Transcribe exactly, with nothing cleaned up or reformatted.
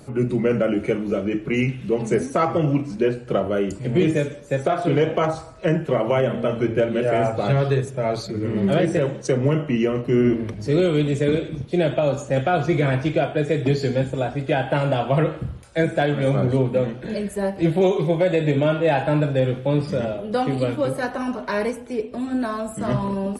Le domaine dans lequel vous avez pris, donc mm-hmm. c'est ça qu'on vous laisse travailler. Et puis c'est, c'est ça, ce n'est pas un travail en tant que tel, mais c'est un stage. Genre de stage. Mm-hmm. Ah, c'est, c'est moins payant que. C'est vrai, oui, c'est vrai. Tu n'as pas, c'est pas aussi garanti qu'après ces deux semestres-là, si tu attends d'avoir un stage ou un boulot, donc exact. il faut il faut faire des demandes et attendre des réponses. Euh, donc il faut s'attendre à rester un an sans, mm-hmm.